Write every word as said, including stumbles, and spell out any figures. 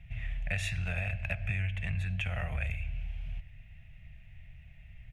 A silhouette appeared in the doorway.